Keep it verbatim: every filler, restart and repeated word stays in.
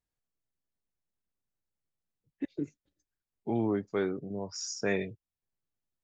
Uy, pues no sé.